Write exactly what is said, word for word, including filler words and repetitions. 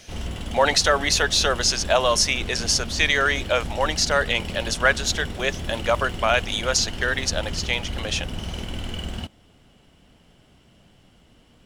Morningstar Research Services, L L C is a subsidiary of Morningstar, Incorporated and is registered with and governed by the U S Securities and Exchange Commission.